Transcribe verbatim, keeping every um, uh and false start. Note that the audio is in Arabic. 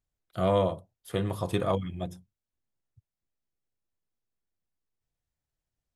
اه فيلم خطير قوي عامة.